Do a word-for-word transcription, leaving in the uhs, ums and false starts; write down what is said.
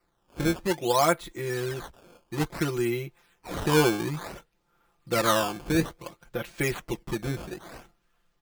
This big watch is literally shows that are on Facebook, that Facebook produces.